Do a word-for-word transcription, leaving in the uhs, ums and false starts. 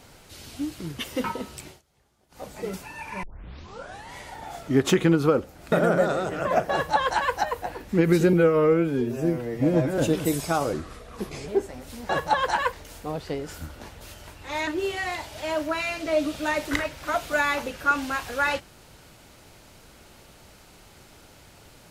You get chicken as well? Maybe it's in there already. Yeah, chicken curry. Amazing. More cheese. And here, uh, when they would like to make top rice become rice.